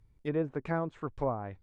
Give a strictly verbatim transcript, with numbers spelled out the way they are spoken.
It is the Count's reply.